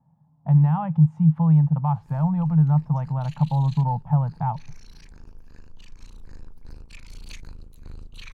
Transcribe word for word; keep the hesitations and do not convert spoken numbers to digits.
And now I can see fully into the box. I only opened it enough to like let a couple of those little pellets out.